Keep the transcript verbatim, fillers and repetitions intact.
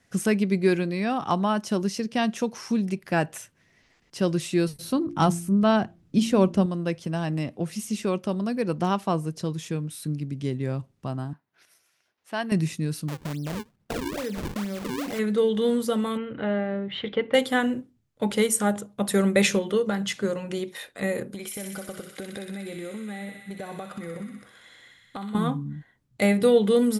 kısa gibi görünüyor ama çalışırken çok full dikkat çalışıyorsun. Aslında iş ortamındakine hani ofis iş ortamına göre daha fazla çalışıyormuşsun gibi geliyor bana. Sen ne düşünüyorsun bu konuda? Öyle düşünüyorum. Evde olduğum zaman e, şirketteyken okey saat atıyorum beş oldu ben çıkıyorum deyip e, bilgisayarımı kapatıp dönüp evime geliyorum ve bir daha bakmıyorum. Ama Hmm. evde olduğum